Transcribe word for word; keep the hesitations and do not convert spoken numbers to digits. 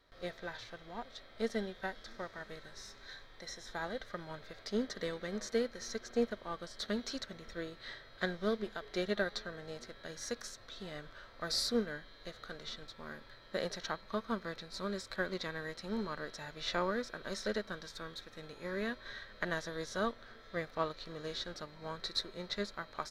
Air Flash Flood Watch is in effect for Barbados. This is valid from one fifteen today, Wednesday, the sixteenth of August twenty twenty-three, and will be updated or terminated by six p m or sooner if conditions warrant. The Intertropical Convergence Zone is currently generating moderate to heavy showers and isolated thunderstorms within the area, and as a result, rainfall accumulations of one to two inches are possible.